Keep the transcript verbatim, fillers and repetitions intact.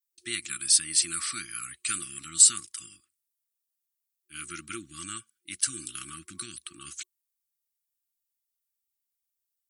speglade sig i sina sjöar, kanaler och salthav. Över broarna, i tunnlarna och på gatorna